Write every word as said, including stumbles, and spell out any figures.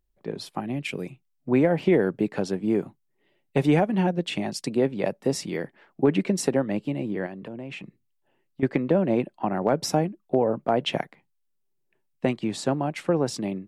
financially. We are here because of you. If you haven't had the chance to give yet this year, would you consider making a year-end donation? You can donate on our website or by check. Thank you so much for listening,